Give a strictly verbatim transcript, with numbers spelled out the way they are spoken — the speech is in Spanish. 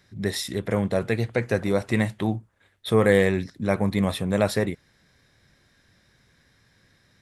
dec- eh, preguntarte qué expectativas tienes tú sobre el- la continuación de la serie.